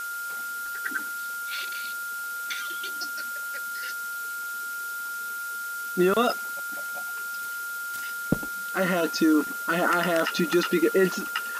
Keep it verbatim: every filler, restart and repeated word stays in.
You know what? I had to. I I have to just because it's.